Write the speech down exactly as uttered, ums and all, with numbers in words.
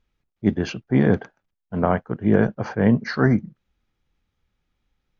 He disappeared, and I could hear a faint shriek.